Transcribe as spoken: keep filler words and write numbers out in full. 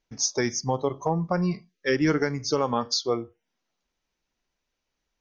States Motor Company e riorganizzò la Maxwell.